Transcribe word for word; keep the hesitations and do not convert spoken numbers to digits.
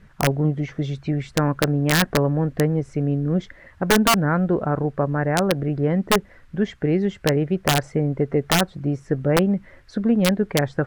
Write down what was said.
Alguns dos fugitivos estão a caminhar pela montanha seminus, abandonando a roupa amarela brilhante dos presos para evitar serem detectados, disse Bain, sublinhando que esta